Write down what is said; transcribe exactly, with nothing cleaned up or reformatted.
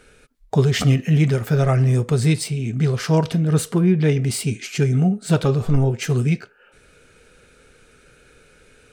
Колишній лідер федеральної опозиції Білл Шортен розповів для ей бі сі, що йому зателефонував чоловік,